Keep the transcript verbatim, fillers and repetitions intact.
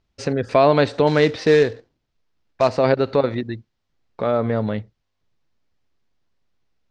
Você me fala, mas toma aí pra você passar o resto da tua vida aí com a minha mãe.